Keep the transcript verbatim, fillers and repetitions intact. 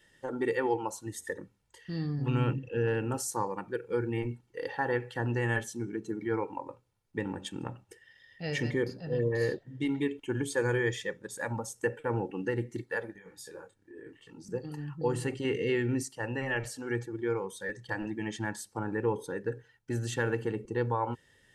biri ev olmasını isterim. Bunu Hmm. e, nasıl sağlanabilir? Örneğin e, her ev kendi enerjisini üretebiliyor olmalı benim açımdan. Evet, Çünkü evet. e, bin bir türlü senaryo yaşayabiliriz. En basit deprem olduğunda elektrikler gidiyor mesela e, ülkemizde. Hı hı. Oysa ki evimiz kendi enerjisini üretebiliyor olsaydı, kendi güneş enerjisi panelleri olsaydı biz dışarıdaki elektriğe bağımlı